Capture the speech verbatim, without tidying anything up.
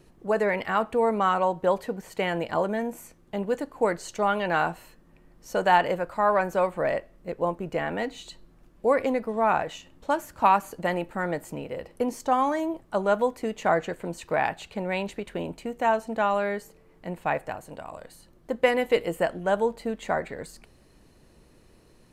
whether an outdoor model built to withstand the elements and with a cord strong enough so that if a car runs over it, it won't be damaged, or in a garage, plus costs of any permits needed. Installing a level two charger from scratch can range between two thousand dollars and five thousand dollars. The benefit is that level two chargers